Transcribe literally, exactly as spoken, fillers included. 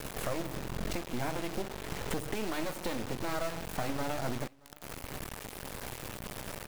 Five, ठीक। यहाँ पे देखिए फिफ्टीन माइनस टेन कितना आ रहा है, फाइव आ रहा है, अभी तक